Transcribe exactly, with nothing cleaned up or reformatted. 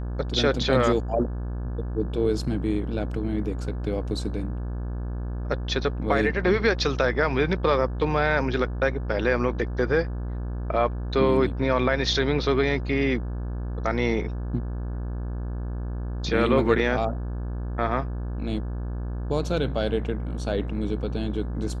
अच्छा तुरंत अच्छा। अपना जो हॉल, वो तो इसमें भी लैपटॉप में भी देख सकते हो आप उसी दिन। अच्छा तो वही। पायरेटेड अभी भी अच्छा चलता है क्या? मुझे नहीं पता था। अब तो मैं मुझे लगता है कि पहले हम लोग देखते थे, अब तो नहीं नहीं। इतनी ऑनलाइन स्ट्रीमिंग्स हो गई हैं कि पता नहीं। नहीं चलो मगर बढ़िया। आ, हाँ हाँ। नहीं, बहुत सारे पायरेटेड साइट मुझे पता है जो जिस